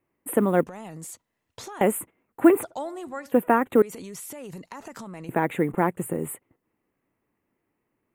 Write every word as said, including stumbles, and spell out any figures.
similar brands. Plus, Quince only works with factories that use safe and ethical manufacturing practices.